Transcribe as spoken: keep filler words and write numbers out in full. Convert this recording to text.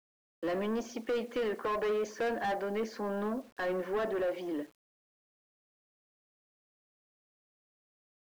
La municipalité de Corbeil-Essonnes a donné son nom à une voie de la ville.